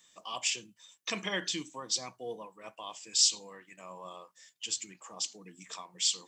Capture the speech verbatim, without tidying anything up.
option compared to, for example, a rep office or, you know, uh, just doing cross-border e-commerce or